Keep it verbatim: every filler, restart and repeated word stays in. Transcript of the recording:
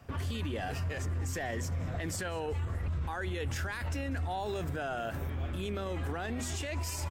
Wikipedia says. And so, are you attracting all of the emo grunge chicks?